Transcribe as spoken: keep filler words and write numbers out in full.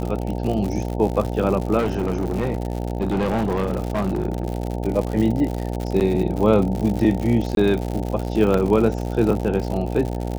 gratuitement juste pour partir à la plage la journée et de les rendre à la fin de, de l'après-midi. C'est voilà, au début, c'est pour partir, euh, voilà, c'est très intéressant en fait.